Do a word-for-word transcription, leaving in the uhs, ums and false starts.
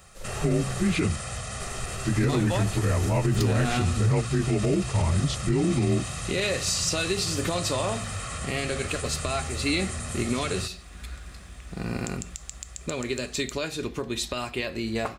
called Vision. Together we can put our love into um, action to help people of all kinds build or... Yes, so this is the console, and I've got a couple of sparkers here, the igniters. Um, don't want to get that too close, it'll probably spark out the uh,